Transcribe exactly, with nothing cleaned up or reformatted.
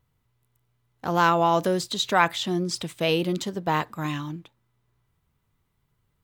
Allow all those distractions to fade into the background.